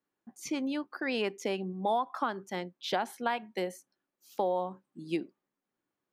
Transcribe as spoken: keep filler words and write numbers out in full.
continue creating more content just like this for you.